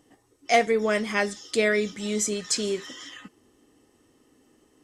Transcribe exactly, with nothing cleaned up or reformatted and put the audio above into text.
Everyone has Gary Busey teeth.